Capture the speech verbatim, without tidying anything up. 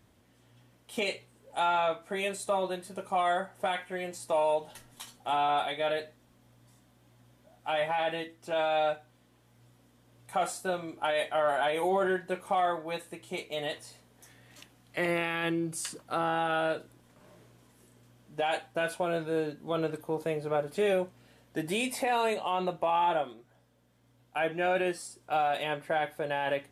kit uh, pre-installed into the car, factory installed. Uh, I got it. I had it uh, custom. I or I ordered the car with the kit in it, and uh, that that's one of the one of the cool things about it too. The detailing on the bottom, I've noticed, uh, Amtrak fanatic,